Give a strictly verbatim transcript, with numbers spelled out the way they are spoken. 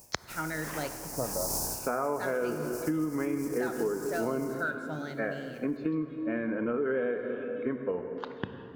countered like. Sao has two main airports, so one at Incheon and another at Gimpo.